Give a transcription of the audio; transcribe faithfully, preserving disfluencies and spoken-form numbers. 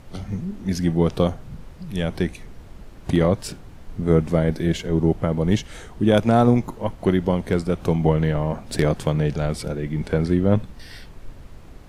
izgi volt a játékpiac, worldwide és Európában is. Ugye hát nálunk akkoriban kezdett tombolni a cé hatvannégy láz elég intenzíven.